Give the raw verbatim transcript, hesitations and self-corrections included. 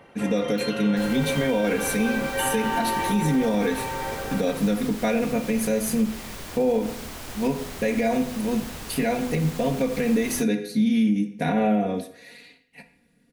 De Dota, acho que eu tenho mais de vinte mil horas, sem, sem, acho que quinze mil horas de Dota. Então eu fico parando pra pensar assim, pô, vou pegar um, vou tirar um tempão pra aprender isso daqui e tal.